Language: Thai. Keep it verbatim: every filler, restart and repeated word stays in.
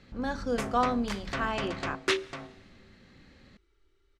เมื่อคืนก็มีไข้ค่ะ